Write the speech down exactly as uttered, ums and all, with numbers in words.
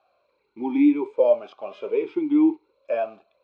Muliro Farmers Conservation Group and